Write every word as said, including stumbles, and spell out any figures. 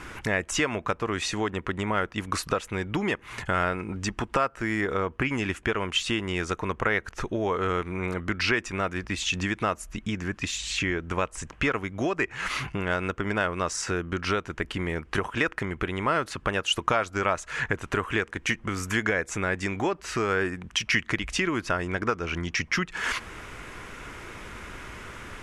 тему, которую сегодня поднимают и в Государственной Думе. Депутаты приняли в первом чтении законопроект о бюджете на две тысячи девятнадцатый и две тысячи двадцать первый годы. Напоминаю, у нас бюджеты такими трехлетками принимаются. Понятно, что каждый раз эта трехлетка чуть сдвигается на один год, чуть-чуть корректируется, а иногда даже не чуть-чуть.